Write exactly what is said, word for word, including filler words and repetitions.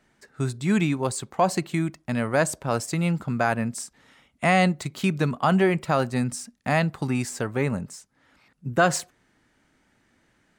whose duty was to prosecute and arrest Palestinian combatants and to keep them under intelligence and police surveillance. Thus,